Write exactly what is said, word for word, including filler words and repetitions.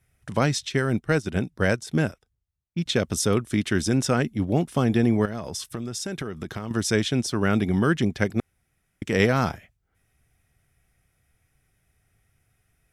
Vice Chair and President Brad Smith. Each episode features insight you won't find anywhere else from the center of the conversation surrounding emerging technology like A I.